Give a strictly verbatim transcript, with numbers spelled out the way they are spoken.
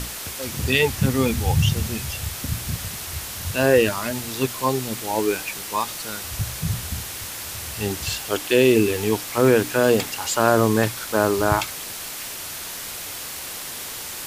Ik ben terug box, dat is. Nee, ja, en ze kon proberen te wachten. En het deel en je probeert krijgen, dat zou ik wel